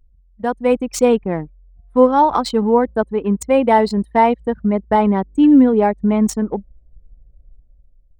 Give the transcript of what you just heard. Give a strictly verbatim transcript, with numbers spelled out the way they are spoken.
Dat weet ik zeker. Vooral als je hoort dat we in tweeduizend vijftig met bijna tien miljard mensen op